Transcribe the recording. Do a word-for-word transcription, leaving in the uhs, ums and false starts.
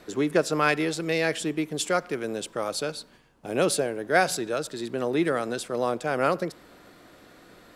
Because we've got some ideas that may actually be constructive in this process. I know Senator Grassley does, because he's been a leader on this for a long time. And I don't think